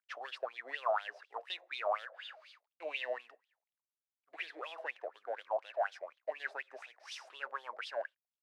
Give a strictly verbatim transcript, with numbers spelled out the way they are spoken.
choice that we realize or think we are, and because we all think that we got it all that wisely, and there's like this like sliver of a percent